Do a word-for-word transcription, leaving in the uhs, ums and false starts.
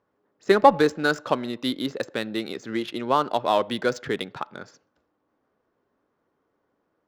Singapore business community is expanding its reach in one of our biggest trading partners.